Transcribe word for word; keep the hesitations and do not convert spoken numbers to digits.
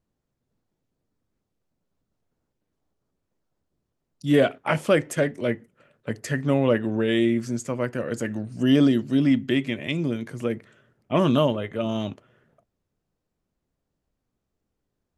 Yeah, I feel like tech like like techno like raves and stuff like that. It's like really really big in England because like I don't know like um